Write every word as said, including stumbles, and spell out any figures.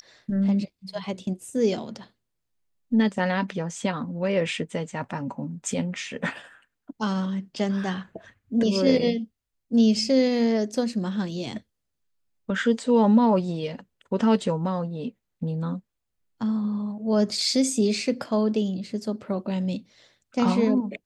反正就还挺自由的那咱俩比较像，我也是在家办公兼职。啊，真的。你对，是你是做什么行业？我是做贸易，葡萄酒贸易。你呢？哦，我实习是 coding，是做 programming，但是哦，